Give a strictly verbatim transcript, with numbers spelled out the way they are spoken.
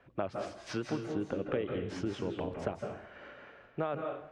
那值不值得被隐私所保障？那